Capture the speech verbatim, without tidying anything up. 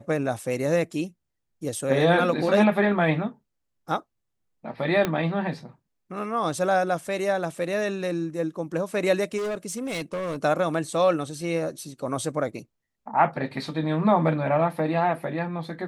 pues las ferias de aquí, y eso es Feria una del- Eso locura. no es la Y, feria del maíz, ¿no? ah, La feria del maíz no es esa. no, no, no, esa es la, la feria, la feria del, del, del complejo ferial de aquí de Barquisimeto, donde está Redoma el Sol, no sé si, si conoce por aquí. Ah, pero es que eso tenía un nombre, no era la feria, feria no sé qué